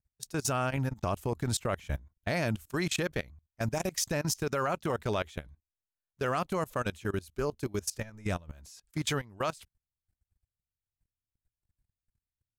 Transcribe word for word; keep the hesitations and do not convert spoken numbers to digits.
design and thoughtful construction, and free shipping, and that extends to their outdoor collection. Their outdoor furniture is built to withstand the elements, featuring rust